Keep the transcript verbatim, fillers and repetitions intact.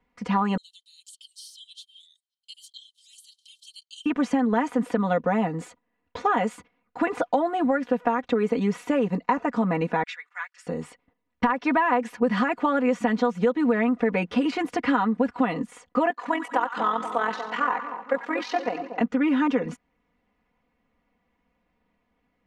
Italian eighty percent less than similar brands. Plus, Quince only works with factories that use safe and ethical manufacturing practices. Pack your bags with high-quality essentials you'll be wearing for vacations to come with Quince. Go to quince.com slash pack for free shipping and three hundred